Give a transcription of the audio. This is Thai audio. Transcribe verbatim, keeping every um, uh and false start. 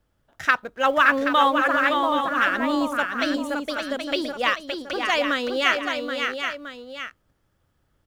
ขับแบบระวังมองซ้ายมองขวามีสติสติสติอ่ะเข้าใจไหมอ่ะ